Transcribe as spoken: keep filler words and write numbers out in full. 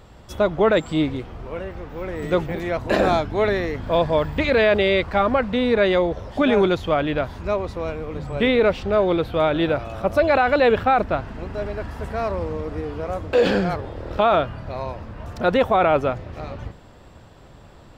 ګوړه کیږي اوهو ډېره یعنې کامه ډېره یو ښکلې ولسوالي ده ډېره شنه ولسوالي ده ښه څنګه راغلی وې ښار ته ښه دې خوا راځه